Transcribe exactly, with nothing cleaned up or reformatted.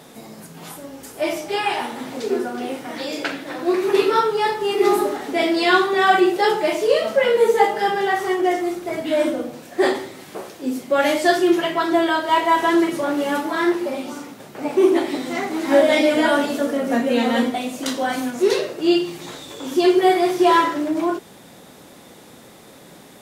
Es que un primo mío tiene, tenía un lorito que siempre me sacaba la sangre de este dedo. Y por eso siempre cuando lo agarraba me ponía guantes. Yo tenía un lorito que vivía noventa y cinco años. Y, y siempre decía...